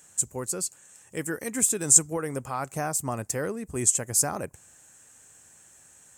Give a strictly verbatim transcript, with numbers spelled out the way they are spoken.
supports us. If you're interested in supporting the podcast monetarily, please check us out at